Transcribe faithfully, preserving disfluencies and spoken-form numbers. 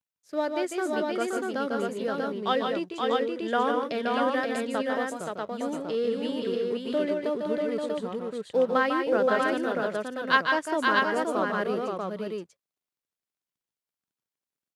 ସ୍ୱଦେଶ ବିକଶିତ ଗଦ୍ୟ ଅଲ୍ଟିଟ୍ୟୁଡ୍ ଲଙ୍ଗ୍ ଏଣ୍ଡୁରାନ୍ସ ସପଥ ୟୁଏଭିରୁ ଉତ୍ତୋଳିତ ଭୂପୃଷ୍ଠ ଓ ବାୟୁ ପ୍ରଦର୍ଶନ ଆକାଶ ମାର୍ଗ କଭରେଜ।